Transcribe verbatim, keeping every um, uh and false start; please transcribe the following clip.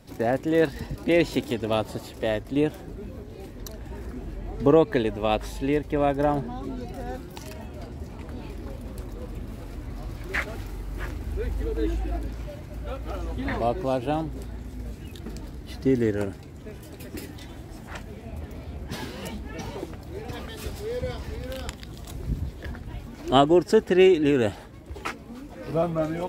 пять лир. Персики двадцать пять лир. Брокколи двадцать лир килограмм. Баклажан четыре лира. Огурцы три лиры.